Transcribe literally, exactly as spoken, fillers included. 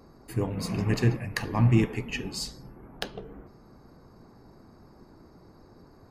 Films Limited and Columbia Pictures.